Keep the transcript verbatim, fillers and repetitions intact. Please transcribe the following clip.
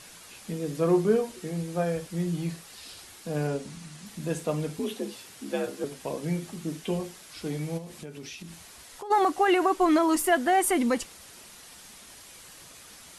Він їх заробив, і він знає, він їх е, десь там не пустить, де, де впав. Він купив то, що йому для душі. Коли Миколі виповнилося десять, батьки